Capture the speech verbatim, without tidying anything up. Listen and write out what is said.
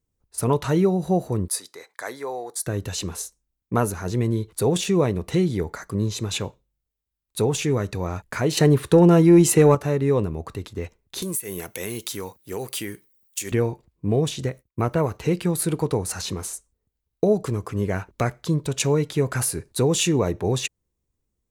その対応方法について概要をお伝えいたします。まずはじめに贈収賄の定義を確認しましょう。贈収賄とは会社に不当な優位性を与えるような目的で金銭や便益を要求、受領、申し出、または提供することを指します。多くの国が罰金と懲役を科す贈収賄防止